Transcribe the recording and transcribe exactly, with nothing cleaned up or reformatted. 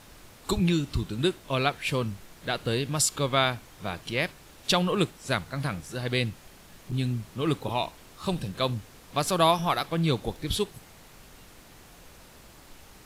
cũng như Thủ tướng Đức Olaf Scholz đã tới Moscow và Kiev trong nỗ lực giảm căng thẳng giữa hai bên. Nhưng nỗ lực của họ không thành công và sau đó họ đã có nhiều cuộc tiếp xúc